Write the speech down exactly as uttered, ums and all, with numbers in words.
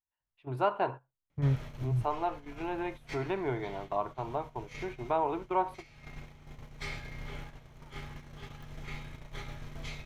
Şimdi zaten Hı. insanlar yüzüne direkt söylemiyor genelde. Arkandan konuşuyor. Şimdi ben orada bir duraksadım.